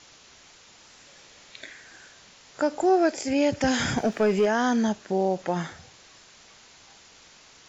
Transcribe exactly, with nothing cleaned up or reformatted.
какого цвета у павиана попа